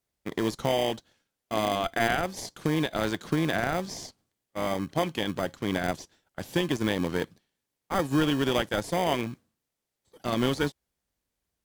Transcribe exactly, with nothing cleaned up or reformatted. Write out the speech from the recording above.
It was called uh, Avs, Queen, uh, is it Queen Avs? Um, Pumpkin by Queen Avs, I think is the name of it. I really, really like that song. Um, it was